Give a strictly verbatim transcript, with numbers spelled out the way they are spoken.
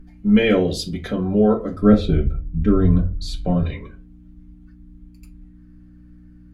Males become more aggressive during spawning.